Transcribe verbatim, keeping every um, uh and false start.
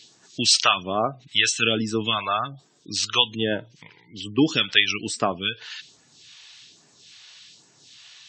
ustawa jest realizowana zgodnie z duchem tejże ustawy,